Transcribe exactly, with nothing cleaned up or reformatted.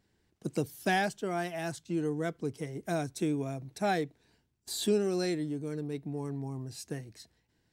But the faster I ask you to replicate, uh, to um, type, sooner or later you're going to make more and more mistakes.